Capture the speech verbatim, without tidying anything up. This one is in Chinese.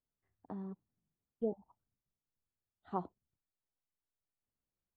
啊、有，好。